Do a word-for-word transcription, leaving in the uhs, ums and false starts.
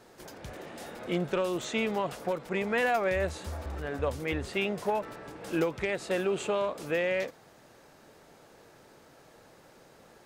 Introducimos por primera vez en el dos mil cinco lo que es el uso de